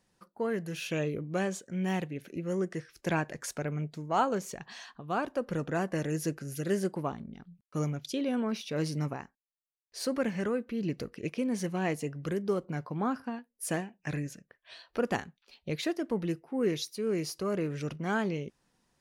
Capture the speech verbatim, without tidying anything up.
Легкою душею, без нервів і великих втрат експериментувалося, варто прибрати ризик з ризикування, коли ми втілюємо щось нове. Супергерой-підліток, який називається як бредотна комаха, це ризик. Проте, якщо ти публікуєш цю історію в журналі